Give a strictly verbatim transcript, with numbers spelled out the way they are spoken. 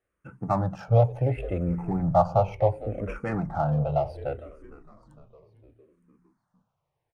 war mit schwer flüchtigen Kohlenwasserstoffen und Schwermetallen belastet.